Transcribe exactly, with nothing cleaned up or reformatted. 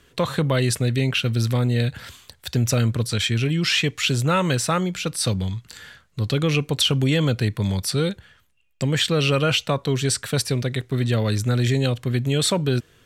To chyba jest największe wyzwanie w tym całym procesie. Jeżeli już się przyznamy sami przed sobą do tego, że potrzebujemy tej pomocy, to myślę, że reszta to już jest kwestią, tak jak powiedziałaś, znalezienia odpowiedniej osoby.